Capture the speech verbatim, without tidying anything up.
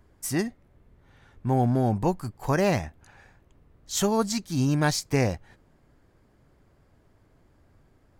つもうもう僕これ、正直言いまして、